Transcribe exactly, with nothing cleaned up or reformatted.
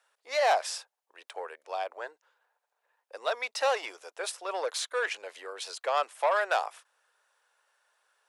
"Yes," retorted Gladwin. "And let me tell you that this little excursion of yours has gone far enough."